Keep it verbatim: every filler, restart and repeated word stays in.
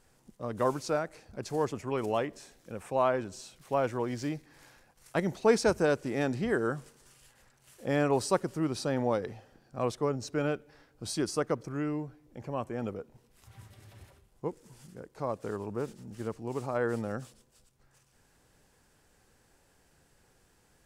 uh, garbage sack. I tore it so it's really light and it flies, it's, it flies real easy. I can place that at the end here and it'll suck it through the same way. I'll just go ahead and spin it. You'll see it suck up through and come out the end of it. Whoop, got caught there a little bit. Get up a little bit higher in there.